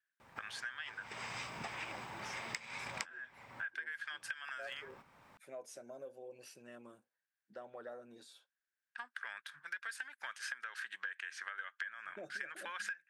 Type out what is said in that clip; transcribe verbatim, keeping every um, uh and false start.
Tá no cinema ainda. É, é peguei final de semanazinho. Final de semana eu vou no cinema dar uma olhada nisso. Então pronto. Depois você me conta, você me dá o feedback aí se valeu a pena ou não. Se não for, você,